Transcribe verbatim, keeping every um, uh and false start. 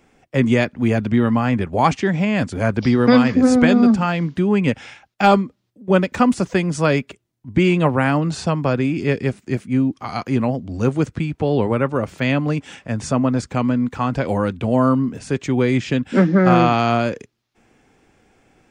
And yet we had to be reminded, wash your hands. We had to be reminded, mm-hmm. spend the time doing it. Um, when it comes to things like being around somebody, if if you uh, you know live with people or whatever, a family, and someone has come in contact, or a dorm situation, mm-hmm. uh,